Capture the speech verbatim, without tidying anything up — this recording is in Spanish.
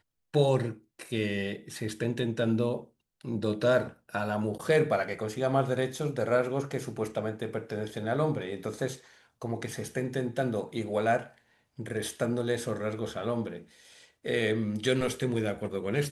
porque se está intentando dotar a la mujer para que consiga más derechos de rasgos que supuestamente pertenecen al hombre. Y entonces, como que se está intentando igualar restándole esos rasgos al hombre. Eh, yo no estoy muy de acuerdo con esto.